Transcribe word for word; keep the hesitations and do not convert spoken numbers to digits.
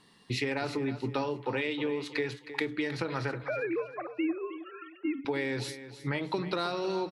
¿Quisiera su diputado por ellos? ¿Qué, qué piensan acerca de los partidos? Pues me he encontrado